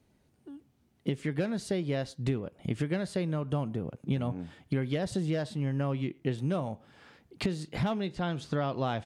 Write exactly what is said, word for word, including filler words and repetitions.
if you're going to say yes, do it. If you're going to say no, don't do it. You know, mm. your yes is yes and your no is no. Because how many times throughout life